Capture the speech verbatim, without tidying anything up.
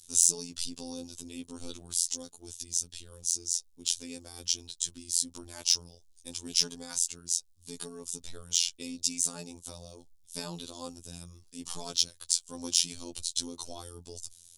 The silly people in the neighborhood were struck with these appearances, which they imagined to be supernatural, and Richard Masters, vicar of the parish, a designing fellow, founded on them a project from which he hoped to acquire both